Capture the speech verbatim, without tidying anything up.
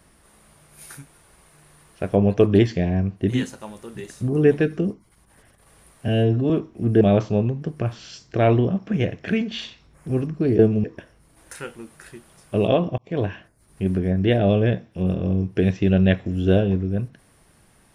Sakamoto Days kan. Jadi iya, Sakamoto Days. Gue liatnya tuh, uh, gue udah malas nonton tuh pas terlalu apa ya, cringe. Menurut gue ya, terlalu cringe. Awal-awal oke okay lah, gitu kan. Dia awalnya uh, pensiunan Yakuza gitu kan.